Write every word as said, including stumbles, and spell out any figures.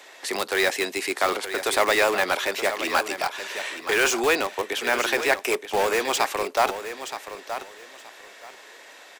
máxima autoridad científica al respecto, se habla ya de una emergencia climática. Pero es bueno, porque es una emergencia que podemos afrontar